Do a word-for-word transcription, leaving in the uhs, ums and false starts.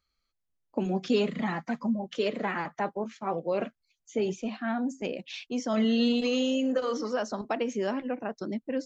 Como que rata, como que rata, por favor. Se dice hámster y son lindos, o sea, son parecidos a los ratones, pero